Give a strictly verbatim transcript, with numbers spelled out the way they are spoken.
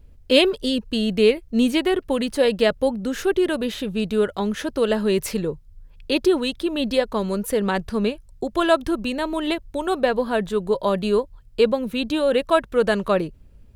এমইপিদের নিজেদের পরিচয় জ্ঞাপক দুশোটিরও বেশি ভিডিওর অংশ তোলা হয়েছিল; এটি উইকিমিডিয়া কমন্সের মাধ্যমে উপলব্ধ বিনামূল্যে পুনঃব্যবহারযোগ্য অডিও এবং ভিডিও রেকর্ড প্রদান করে।